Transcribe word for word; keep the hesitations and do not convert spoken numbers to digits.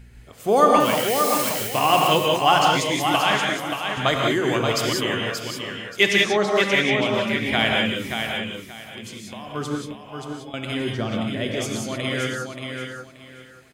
Formerly, Formerly, Bob Hope Class used to be five. Mike Weir won like one year. It's of course it's anyone that can kind of kind of. Bombers was one here. Johnny Vegas is one here.